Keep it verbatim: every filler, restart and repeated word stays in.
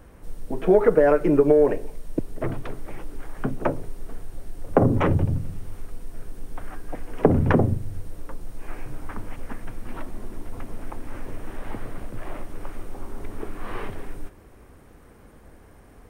We'll talk about it in the morning.